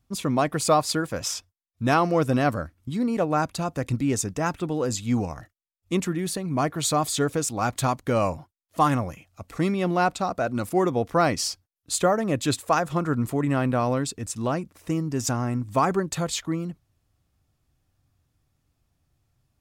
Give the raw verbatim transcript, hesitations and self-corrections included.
from Microsoft Surface. Now more than ever, you need a laptop that can be as adaptable as you are. Introducing Microsoft Surface Laptop Go. Finally, a premium laptop at an affordable price. Starting at just five hundred forty-nine dollars, its light, thin design, vibrant touchscreen,